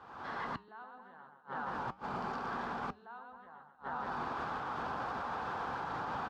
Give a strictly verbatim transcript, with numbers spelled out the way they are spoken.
Laura, Laura.